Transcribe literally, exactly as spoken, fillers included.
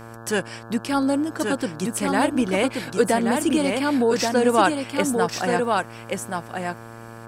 Dükkanlarını kapatıp gitseler bile ödenmesi gereken borçları var. Esnaf ayak var. Esnaf ayak